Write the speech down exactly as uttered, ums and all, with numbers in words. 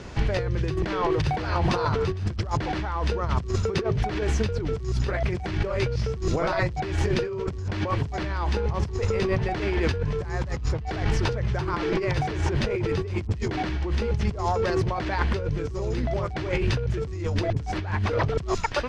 Fam in the town of Flaumhaar, to drop a pound rhyme for them to listen to. Sprechen Sie Deutsch? Well, I ain't dissing, dude. But for now, I'm spitting in the native dialect of flex, so check the highly anticipated debut. With B T R as my backer, there's only one way to deal with the slacker.